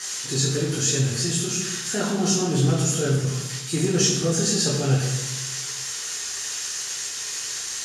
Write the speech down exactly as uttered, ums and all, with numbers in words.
ότι σε περίπτωση ένταξής τους θα έχουν ως νόμισμά τους το ευρώ και η δήλωση πρόθεσης από ένα κράτη.